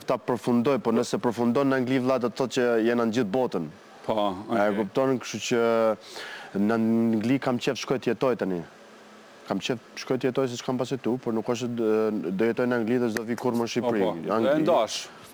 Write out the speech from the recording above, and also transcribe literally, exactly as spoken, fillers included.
Ta përfundoj, po nëse përfundon në Angli vlla do të thotë që jena në gjithë botën. Po, okay. E kupton, kështu që në Angli kam qef shkoj të jetoj tani. Kam qef shkoj të jetoj siç kam pasur tu, por nuk është do jetoj në Angli dhe s'do vi kurrë më në Shqipëri. Po, po. E ndash.